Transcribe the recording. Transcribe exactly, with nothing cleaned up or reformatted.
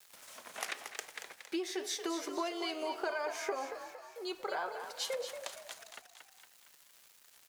Пишет, что уж больно ему хорошо. Не правда, почему?